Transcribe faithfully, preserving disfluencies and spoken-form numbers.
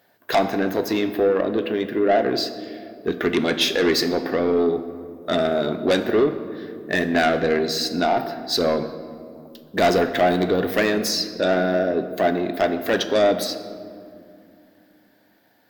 continental team for under twenty-three riders that pretty much every single pro uh, went through, and now there's not. So guys are trying to go to France, uh, finding finding French clubs.